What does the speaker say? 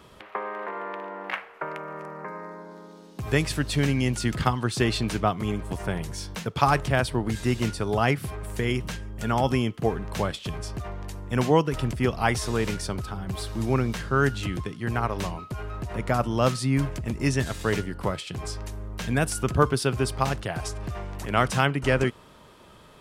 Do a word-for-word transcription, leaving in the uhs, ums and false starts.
Thanks for tuning into Conversations About Meaningful Things, the podcast where we dig into life, faith, and all the important questions. In a world that can feel isolating sometimes, we want to encourage you that you're not alone, that God loves you and isn't afraid of your questions. And that's the purpose of this podcast. In our time together,